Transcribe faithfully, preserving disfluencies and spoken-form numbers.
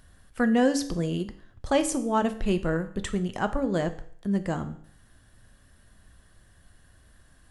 For nosebleed, place a wad of paper between the upper lip and the gum.